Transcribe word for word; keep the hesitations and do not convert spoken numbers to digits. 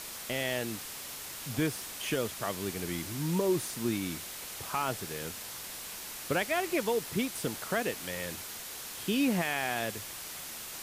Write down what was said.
And this show's probably going to be mostly positive. But I got to give old Pete some credit, man. He had